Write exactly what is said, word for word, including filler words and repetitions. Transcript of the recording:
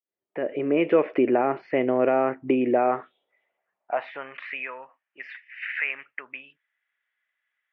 The image of the La Senora de la Asuncio is famed to be